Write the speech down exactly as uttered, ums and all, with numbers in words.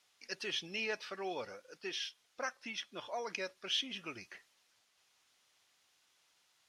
It is neat feroare, it is praktysk noch allegear presiis gelyk.